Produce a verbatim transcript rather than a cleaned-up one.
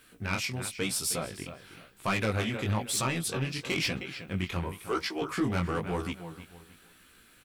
National Space Society. Find out how you can help science and education and become a virtual crew member aboard the